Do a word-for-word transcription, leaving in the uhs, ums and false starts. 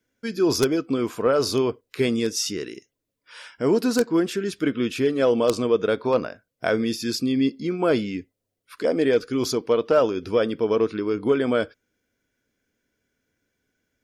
Видел заветную фразу «конец серии». Вот и закончились приключения алмазного дракона, а вместе с ними и мои. В камере открылся портал, и два неповоротливых голема